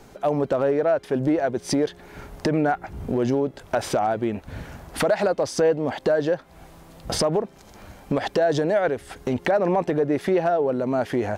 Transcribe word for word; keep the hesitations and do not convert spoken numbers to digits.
أو متغيرات في البيئة بتصير تمنع وجود الثعابين. فرحلة الصيد محتاجة صبر، محتاجة نعرف إن كان المنطقة دي فيها ولا ما فيها.